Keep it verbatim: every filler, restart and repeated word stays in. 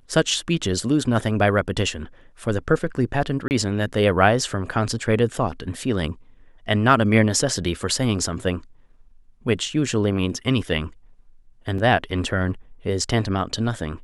Such speeches lose nothing by repetition, for the perfectly patent reason that they arise from concentrated thought and feeling, and not a mere necessity for saying something, which usually means anything, and that, in turn, is tantamount to nothing.